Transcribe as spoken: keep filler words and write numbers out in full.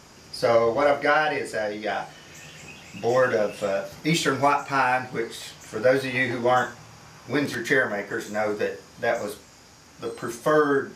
So what I've got is a uh, board of uh, Eastern White Pine, which for those of you who aren't Windsor chair makers know that that was the preferred